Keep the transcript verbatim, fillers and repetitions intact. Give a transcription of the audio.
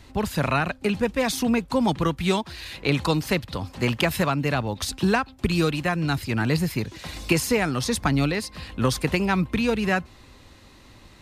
Por cerrar, el P P asume como propio el concepto del que hace bandera Vox, la prioridad nacional, es decir, que sean los españoles los que tengan prioridad